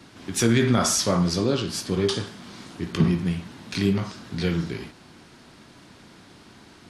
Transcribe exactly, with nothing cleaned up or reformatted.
І це від нас з вами залежить створити відповідний клімат для людей.